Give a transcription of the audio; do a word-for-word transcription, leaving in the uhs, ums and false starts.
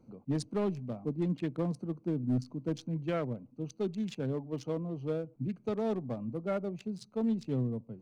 Jest prośba o podjęcie konstruktywnych, skutecznych działań. Toż to dzisiaj ogłoszono, że Viktor Orban dogadał się z Komisją Europejską.